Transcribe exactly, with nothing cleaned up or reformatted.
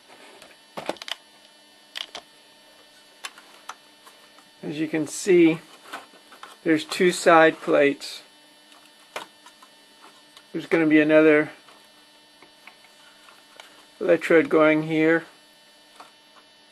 As you can see, there's two side plates. There's going to be another electrode going here